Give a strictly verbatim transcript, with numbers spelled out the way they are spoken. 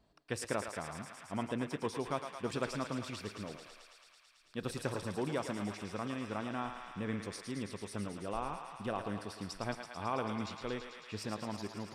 ke zkratkám a mám tendenci poslouchat, dobře, tak se na to musíš zvyknout. Mě to sice hrozně bolí, já jsem emočně zraněný, zraněná, nevím, co s tím, něco to se mnou dělá, dělá to něco s tím vztahem. Aha, ale oni mi říkali, že si na to mám zvyknout